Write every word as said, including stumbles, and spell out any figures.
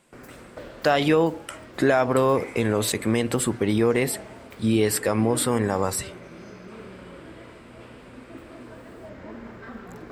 Tallo glabro en los segmentos superiores y escamoso en la base.